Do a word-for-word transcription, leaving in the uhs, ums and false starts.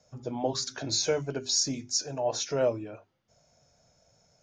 It is one of the most Conservative seats in Australia.